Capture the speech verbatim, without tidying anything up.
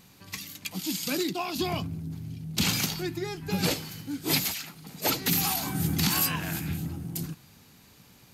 Was ist fertig? Da schon! Mit dir!